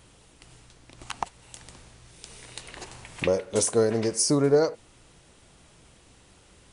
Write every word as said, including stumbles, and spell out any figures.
But let's go ahead and get suited up.